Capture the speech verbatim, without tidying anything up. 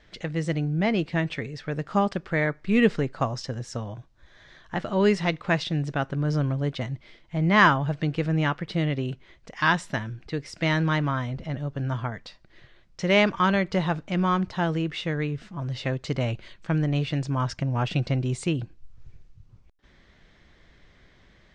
of visiting many countries where the call to prayer beautifully calls to the soul. I've always had questions about the Muslim religion, and now have been given the opportunity to ask them to expand my mind and open the heart. Today I'm honored to have Imam Talib Sharif on the show today from the Nation's Mosque in Washington, D C